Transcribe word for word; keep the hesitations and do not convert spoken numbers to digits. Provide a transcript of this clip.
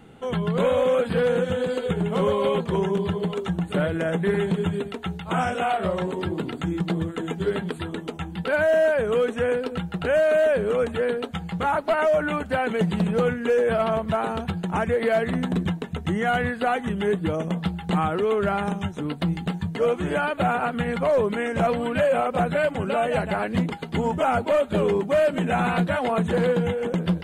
Oye oko sẹlẹdẹ alárò ìgbòrè gbèsò. Ee oye ee oye pápá olùtẹ̀méjì ó lé ọmọ Adéyẹrí ìyẹn arísájì méjọ àrórà sòfin. Sòfin ọba mi kó mi lọ́wọ́lé ọba sẹ́mu lọ́ọ̀yà dání. Bùbá gbòkè ògbé mi là kẹ́wọ̀n ṣe.